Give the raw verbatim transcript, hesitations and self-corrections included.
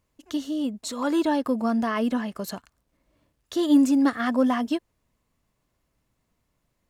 केही जलिरहेको गन्ध आइरहेको छ। के इन्जिनमा आगो लाग्यो?